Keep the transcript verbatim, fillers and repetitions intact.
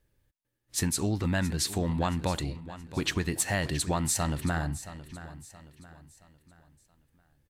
since all the members form one body, which with its head is one Son of Man.